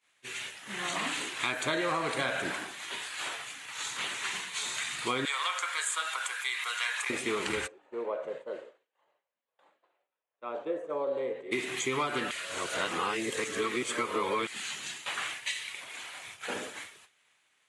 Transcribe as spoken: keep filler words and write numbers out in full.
No. I tell you how it happened. When you look a bit simple to people, they think you will do what they tell you. Now this old lady, she wasn't that nine, take the wish of the